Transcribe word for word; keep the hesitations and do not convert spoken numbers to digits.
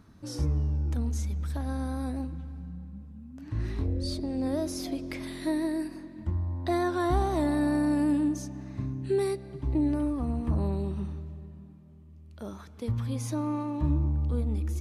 Dans ses bras, je ne suis que heureuse maintenant, hors des prisons où il n'existe